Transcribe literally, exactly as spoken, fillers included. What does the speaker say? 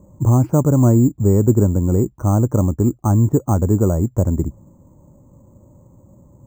ഭാഷാപരമായി വേദഗ്രന്ഥങ്ങളെ കാലക്രമത്തിൽ അഞ്ച് അടരുകളായി തരംതിരിക്കും.